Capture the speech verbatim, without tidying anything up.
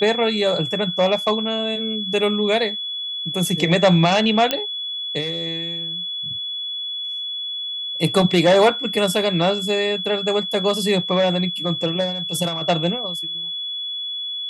perros y alteran toda la fauna del- de los lugares. Entonces, que Sí. metan más animales eh, es complicado igual porque no sacan nada de traer de vuelta cosas y después van a tener que controlarlas y van a empezar a matar de nuevo. Si no-